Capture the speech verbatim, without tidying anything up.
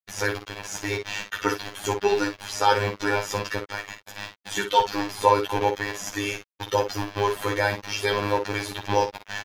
terceiro do P S D, que partiu do seu polo de adversário em plena ação de campanha. Se o top de um sólido como o P S D, o top de humor foi ganho por José Manuel Pureza do Bloco,